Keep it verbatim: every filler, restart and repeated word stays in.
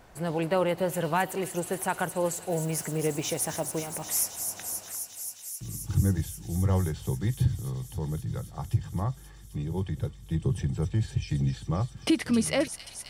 ზნებული და ორი ათას რვა წლის რუსეთ-საქართველოს ომის გმირების შესახებ გვიამბობს. ხმების უმრავლესობით თორმეტიდან ათი ხმა მიიღო ტიტო ცინცაძის შინის ხმა. თითქმის ერთ